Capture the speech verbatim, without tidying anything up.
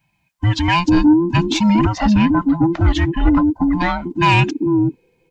요즘에 이제 내 취미로 사실 보여줄 필요도 없고 그냥 내